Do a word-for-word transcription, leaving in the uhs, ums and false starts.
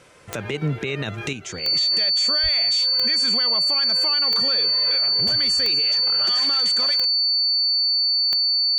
Forbidden bin of D trash. The trash! This is where we'll find the final clue. Uh, let me see here. Almost got it.